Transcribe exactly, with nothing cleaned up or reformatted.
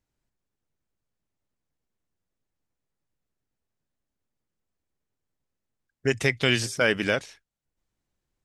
Ve teknoloji sahibiler.